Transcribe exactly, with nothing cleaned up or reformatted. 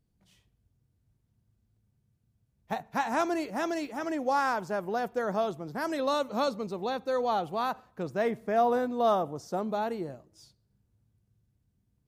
How, how many, how many, how many wives have left their husbands? And how many love, husbands have left their wives? Why? Because they fell in love with somebody else.